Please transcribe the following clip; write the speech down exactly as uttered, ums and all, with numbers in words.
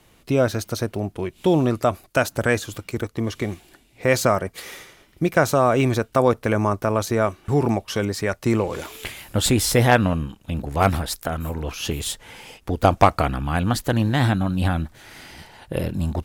Tiaisesta se tuntui tunnilta. Tästä reissusta kirjoitti myöskin Hesari. Mikä saa ihmiset tavoittelemaan tällaisia hurmoksellisia tiloja? No siis sehän on niin kuin vanhastaan ollut siis, puhutaan pakana maailmasta, niin nämähän on ihan niin kuin